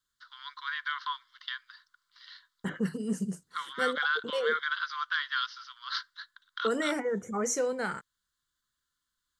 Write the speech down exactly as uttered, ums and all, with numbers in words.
我们国内都是放五天的。我没有跟他，我没有跟他说代价是什么。国内还有调休呢。